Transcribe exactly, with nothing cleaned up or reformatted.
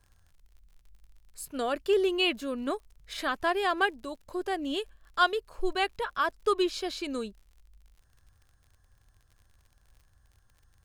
স্নরকেলিংয়ের জন্য সাঁতারে আমার দক্ষতা নিয়ে আমি খুব একটা আত্মবিশ্বাসী নই।